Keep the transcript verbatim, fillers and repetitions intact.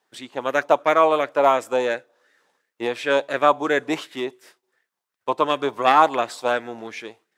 hříchem. A tak ta paralela, která zde je, je, že Eva bude dychtit potom, aby vládla svému muži.